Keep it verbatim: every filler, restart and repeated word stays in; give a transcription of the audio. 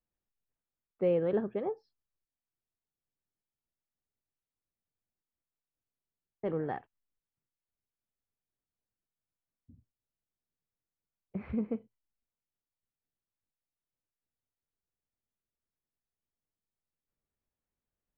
¿Te doy las opciones? Celular.